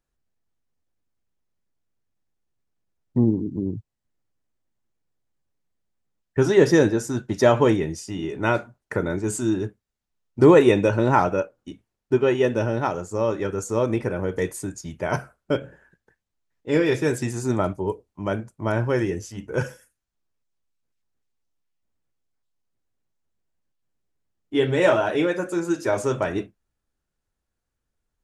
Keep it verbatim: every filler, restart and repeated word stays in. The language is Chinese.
嗯嗯。可是有些人就是比较会演戏，那可能就是如果演得很好的，如果演得很好的时候，有的时候你可能会被刺激到，因为有些人其实是蛮不蛮蛮会演戏的，也没有啦，因为他这个是角色扮演，